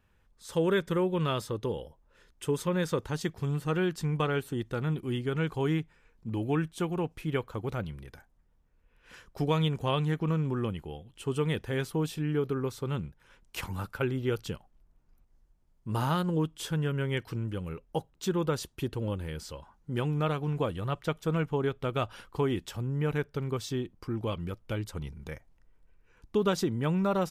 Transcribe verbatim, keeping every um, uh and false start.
서울에 들어오고 나서도 조선에서 다시 군사를 징발할 수 있다는 의견을 거의 노골적으로 피력하고 다닙니다. 국왕인 광해군은 물론이고 조정의 대소신료들로서는 경악할 일이었죠. 만 오천여 명의 군병을 억지로다시피 동원해서 명나라군과 연합작전을 벌였다가 거의 전멸했던 것이 불과 몇 달 전인데 또다시 명나라